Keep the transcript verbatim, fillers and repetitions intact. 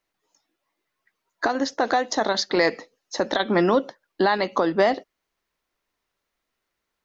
Cal destacar el xarrasclet, xatrac menut, l'ànec collver